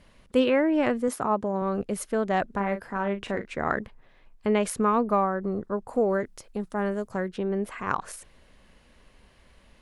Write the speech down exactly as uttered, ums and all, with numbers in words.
The area of this oblong is filled up by a crowded churchyard and a small garden or court in front of the clergyman's house.